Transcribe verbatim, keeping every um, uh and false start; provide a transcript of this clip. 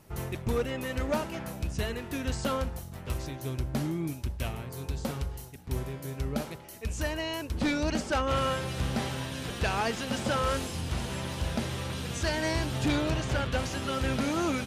They put him in a rocket and sent him to the sun. Duck lives on the moon but dies on the sun. They put him in a rocket and sent him to the sun, but dies in the sun. And sent him to the sun. Duck lives on the moon.